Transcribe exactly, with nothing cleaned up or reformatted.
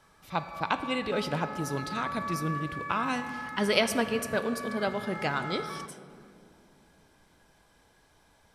Verabredet ihr euch oder habt ihr so einen Tag, habt ihr so ein Ritual? Also erstmal geht es bei uns unter der Woche gar nicht.